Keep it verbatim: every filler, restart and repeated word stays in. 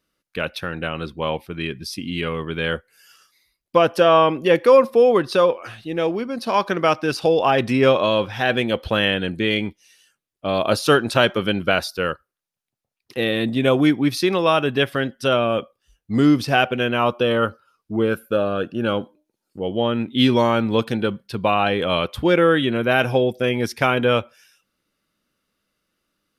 got turned down as well for the, the C E O over there. But, um, yeah, going forward, so, you know, we've been talking about this whole idea of having a plan and being uh, a certain type of investor. And, you know, we, we've seen a lot of different uh, moves happening out there with, uh, you know, well, one, Elon looking to, to buy uh, Twitter. You know, that whole thing is kind of